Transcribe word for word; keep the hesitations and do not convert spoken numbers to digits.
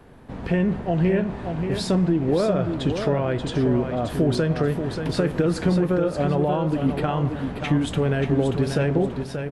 pin on here. If somebody were to try to uh, force entry, the safe does come with a, an alarm that you can choose to enable or disable.